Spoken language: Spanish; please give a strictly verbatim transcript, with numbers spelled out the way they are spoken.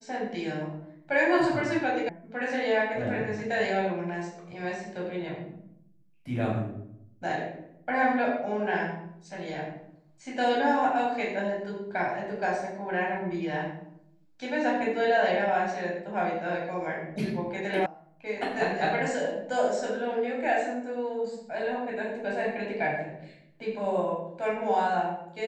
sentido. Pero igual súper Ajá, simpática. Me parecería que te parece si te digo algunas y me decís tu opinión. tírame. Dale. Por ejemplo, una sería, si todos los objetos de tu, ca- de tu casa cobraran vida, ¿qué pensás que tu heladera va a hacer en tus hábitos de comer? Tipo, que te leva- que te- pero eso, to- so- lo único que hacen tus, eh, los objetos de tu casa es criticarte. Tipo, tu almohada.